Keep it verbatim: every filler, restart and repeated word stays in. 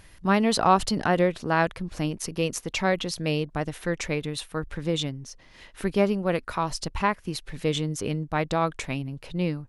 Miners often uttered loud complaints against the charges made by the fur traders for provisions, forgetting what it cost to pack these provisions in by dog train and canoe.